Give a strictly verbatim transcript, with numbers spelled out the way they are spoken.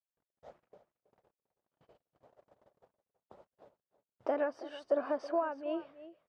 Teraz już trochę słabiej.